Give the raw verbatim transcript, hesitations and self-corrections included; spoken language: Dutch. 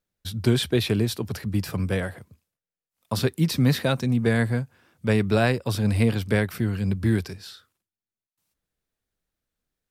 de specialist op het gebied van bergen. Als er iets misgaat in die bergen, ben je blij als er een Heeresbergführer in de buurt is.